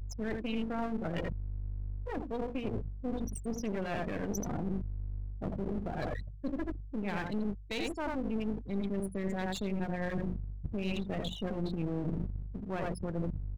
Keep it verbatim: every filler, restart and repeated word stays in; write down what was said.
where it came from, but yeah, we'll see, we'll, just, we'll see where that goes. Um, but yeah, and based off of these images, there's actually another page that shows you what sort of